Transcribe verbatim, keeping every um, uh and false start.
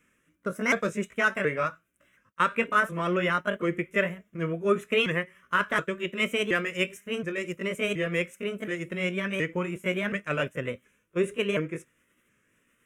तो snap assist क्या करेगा, आपके पास मान लो यहाँ पर कोई पिक्चर है, वो कोई स्क्रीन है, आप चाहते हो कि इतने से एरिया में एक स्क्रीन चले, इतने से एरिया में एक स्क्रीन चले, इतने एरिया में एक और इस एरिया में अलग चले, तो इसके लिए हम किस